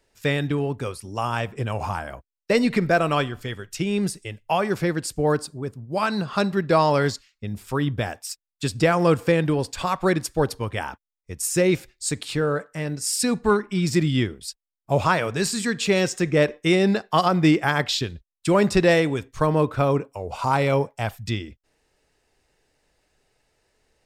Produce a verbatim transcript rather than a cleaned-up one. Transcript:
FanDuel goes live in Ohio. Then you can bet on all your favorite teams in all your favorite sports with one hundred dollars in free bets. Just download FanDuel's top-rated sportsbook app. It's safe, secure, and super easy to use. Ohio, this is your chance to get in on the action. Join today with promo code Ohio F D.